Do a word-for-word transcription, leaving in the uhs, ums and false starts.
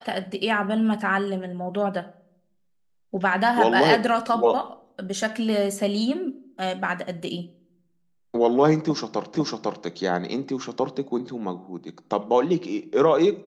قد ايه عبال ما اتعلم الموضوع ده، وبعدها هبقى والله قادرة و... اطبق بشكل سليم آه، بعد قد ايه؟ والله انت وشطرتي وشطرتك، يعني انت وشطرتك وانت ومجهودك. طب بقول لك ايه، ايه رأيك